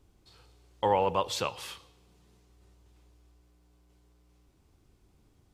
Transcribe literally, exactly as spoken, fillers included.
are all about self.